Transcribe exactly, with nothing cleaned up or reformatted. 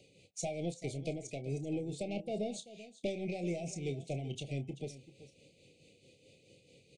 Sabemos que son temas que a veces no le gustan a todos, pero en realidad sí le gustan a mucha gente, pues